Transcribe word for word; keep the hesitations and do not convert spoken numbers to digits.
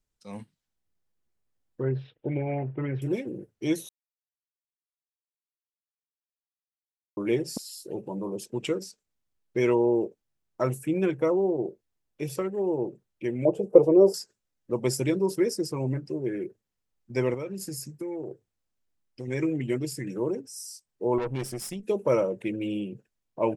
Pues como te mencioné, es lo lees o cuando lo escuchas, pero al fin y al cabo es algo que muchas personas lo pensarían dos veces al momento de, ¿de verdad necesito tener un millón de seguidores? ¿O los necesito para que mi